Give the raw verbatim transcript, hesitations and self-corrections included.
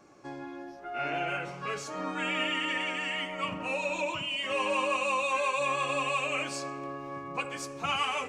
And the spring, oh yours, but this power